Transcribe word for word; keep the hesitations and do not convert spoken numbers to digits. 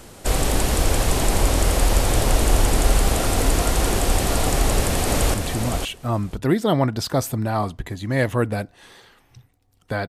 Too much. Um, but the reason I want to discuss them now is because you may have heard that that